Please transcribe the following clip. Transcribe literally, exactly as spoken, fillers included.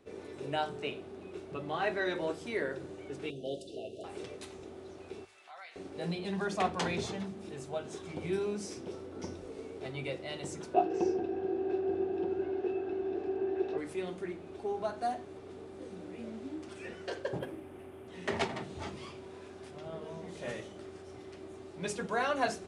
Nothing. But my variable here is being multiplied by. All right. Then the inverse operation is what you use, and you get n is six bucks. Are we feeling pretty cool about that? Okay. Mister Brown has